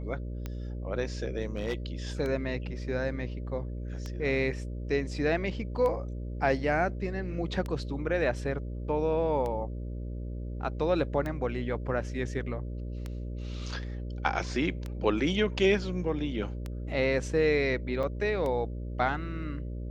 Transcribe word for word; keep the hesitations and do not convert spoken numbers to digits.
¿verdad? Ahora es C D M X. C D M X, Ciudad de México. Este, en Ciudad de México, allá tienen mucha costumbre de hacer todo, a todo le ponen bolillo, por así decirlo. ¿Ah, sí? ¿Bolillo? ¿Qué es un bolillo? Ese virote o pan